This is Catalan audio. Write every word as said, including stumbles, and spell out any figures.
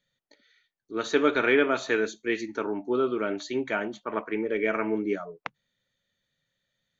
La seva carrera va ser després interrompuda durant cinc anys per la Primera Guerra Mundial.